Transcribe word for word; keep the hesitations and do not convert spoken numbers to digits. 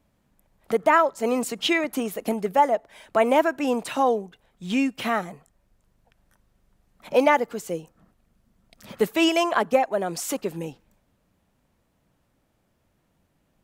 The doubts and insecurities that can develop by never being told you can. Inadequacy. The feeling I get when I'm sick of me.